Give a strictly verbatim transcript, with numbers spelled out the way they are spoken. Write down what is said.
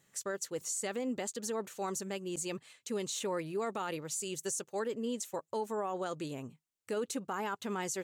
Experts with seven best-absorbed forms of magnesium to ensure your body receives the support it needs for overall well-being. Go to bioptimizer